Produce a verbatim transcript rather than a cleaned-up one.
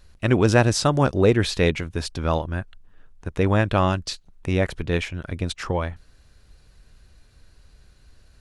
And it was at a somewhat later stage of this development that they went on to the expedition against Troy.